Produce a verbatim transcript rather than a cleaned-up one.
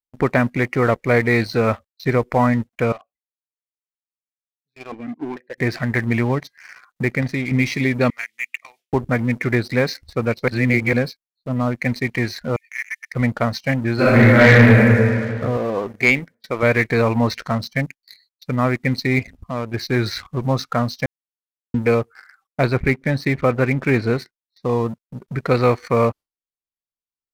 Input amplitude applied is uh, zero point zero one volt, that is one hundred millivolts. They can see initially the magnet output magnitude is less, so that's why Z negative less. So now you can see it is uh, becoming constant. This is a uh, gain, so where it is almost constant. So now we can see uh, this is almost constant, and uh, as the frequency further increases, so because of uh,